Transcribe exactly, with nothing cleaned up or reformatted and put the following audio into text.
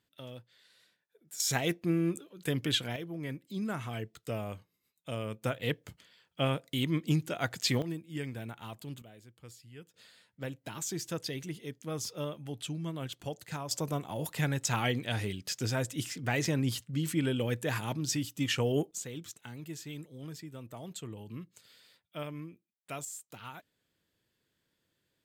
äh, Seiten, den Beschreibungen innerhalb der, äh, der App äh, eben Interaktion in irgendeiner Art und Weise passiert, weil das ist tatsächlich etwas, äh, wozu man als Podcaster dann auch keine Zahlen erhält. Das heißt, ich weiß ja nicht, wie viele Leute haben sich die Show selbst angesehen, ohne sie dann downzuladen. Ähm, dass da